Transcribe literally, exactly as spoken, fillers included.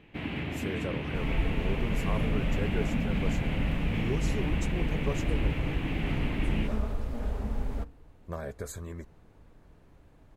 세자로 하여금 모든 사물을 재결시키는 것이 무엇이 옳지 못한 것이겠는가? 나의 뜻은 이미